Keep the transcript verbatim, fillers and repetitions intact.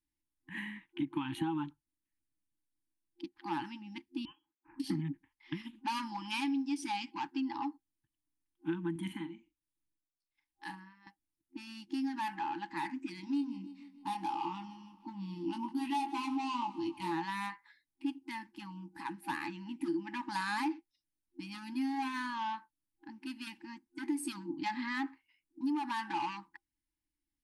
Kết quả là sao bạn? Kết quả là mình bị mất tin. Bạn muốn nghe mình chia sẻ quá tin đó không? Ừ, bạn chia sẻ đi. À, thì cái người bạn đó là khá thích thú với mình. Bạn đó cũng là một người rất tò mò, với cả là thích uh, kiểu khám phá những cái thứ mà độc lạ. Ví dụ như uh, cái việc uh, chơi thứ xỉu chẳng hạn. Nhưng mà bạn đó